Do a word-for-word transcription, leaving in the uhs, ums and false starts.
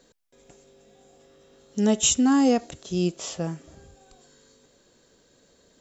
ночная птица